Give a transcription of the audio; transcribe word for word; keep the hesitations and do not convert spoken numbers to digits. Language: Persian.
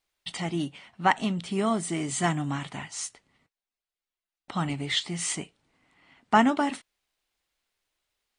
برتری و امتیاز زن و مرد است. پانوشت سه. بنابر